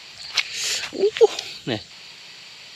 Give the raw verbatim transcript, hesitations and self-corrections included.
อู้เนี่ย